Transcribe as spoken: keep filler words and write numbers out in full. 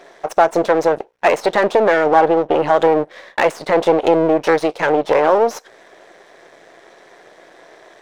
Hotspots in terms of ICE detention. There are a lot of people being held in ICE detention in New Jersey County jails.